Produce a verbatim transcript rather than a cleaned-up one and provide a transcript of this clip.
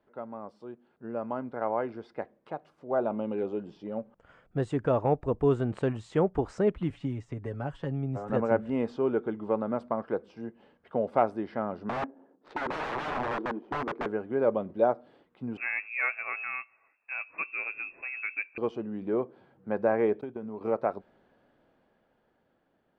Commencer le même travail jusqu'à quatre fois la même résolution. M. Caron propose une solution pour simplifier ces démarches administratives. On aimerait bien ça, là, que le gouvernement se penche là-dessus puis qu'on fasse des changements. Si on a une résolution avec la virgule à la bonne place, qui nous celui-là, mais d'arrêter de nous retarder.